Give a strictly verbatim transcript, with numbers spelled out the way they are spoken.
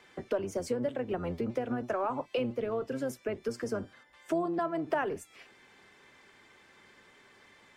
actualización del reglamento interno de trabajo, entre otros aspectos que son fundamentales.